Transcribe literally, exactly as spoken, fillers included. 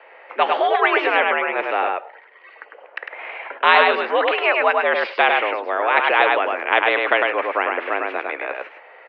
The whole reason I bring this up, I was looking at what their specials were. Well, actually, I wasn't. I gave credit to a friend. A friend sent me this.